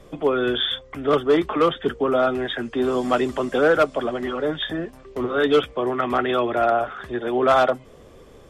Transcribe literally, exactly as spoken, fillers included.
Pues dos vehículos circulan en sentido Marín-Pontevedra por la avenida Orense, uno de ellos por una maniobra irregular